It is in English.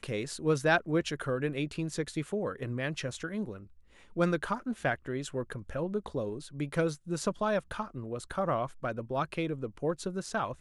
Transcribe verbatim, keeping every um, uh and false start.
case was that which occurred in eighteen sixty-four in Manchester, England, when the cotton factories were compelled to close because the supply of cotton was cut off by the blockade of the ports of the South